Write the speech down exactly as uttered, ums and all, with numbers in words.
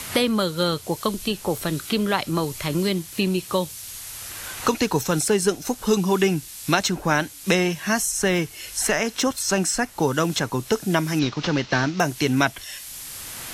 tê em giê của Công ty Cổ phần Kim loại Màu Thái Nguyên Vimico. Công ty Cổ phần Xây dựng Phúc Hưng Holding, mã chứng khoán bê hát xê sẽ chốt danh sách cổ đông trả cổ tức năm hai nghìn không trăm mười tám bằng tiền mặt